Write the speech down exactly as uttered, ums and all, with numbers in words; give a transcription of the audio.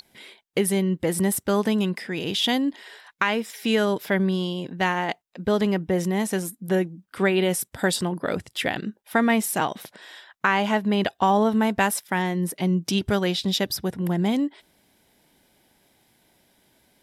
is in business building and creation. I feel for me that building a business is the greatest personal growth gym for myself. I have made all of my best friends and deep relationships with women